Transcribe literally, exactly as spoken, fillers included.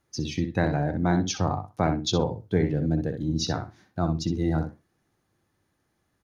只需带来 mantra 梵咒对人们的影响。那我们今天要